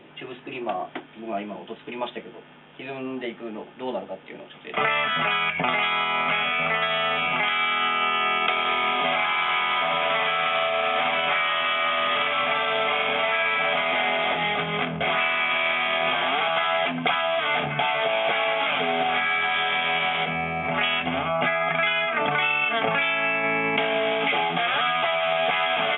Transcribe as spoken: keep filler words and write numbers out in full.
チューブスクリーマー、僕が今音作りましたけど、歪んでいくのどうなるかっていうのをちょっとやって